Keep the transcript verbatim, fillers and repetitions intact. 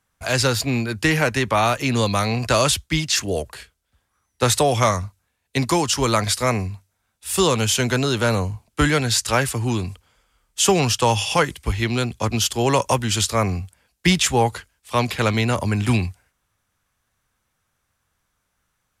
Altså sådan, det her, det er bare en ud af mange. Der er også beachwalk. Der står her, en gåtur langs stranden. Fødderne synker ned i vandet. Bølgerne strejfer huden. Solen står højt på himlen, og den stråler oplyser stranden. Beachwalk fremkalder minder om en lun.